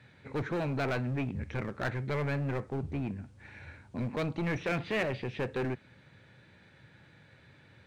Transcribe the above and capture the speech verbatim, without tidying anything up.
Au fond de la nuit, se recache dans la même routine. On continue sans cesse cette lutte.